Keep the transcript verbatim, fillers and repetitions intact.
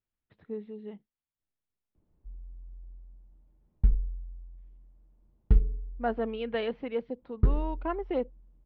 que tu queres dizer? Mas a minha ideia seria ser tudo camiseta.